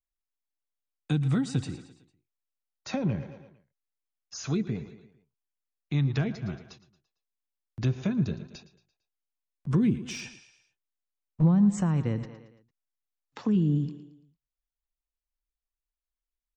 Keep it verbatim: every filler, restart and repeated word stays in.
adversity, tenor, sweeping, indictment, defendant, breach, one-sided, plea,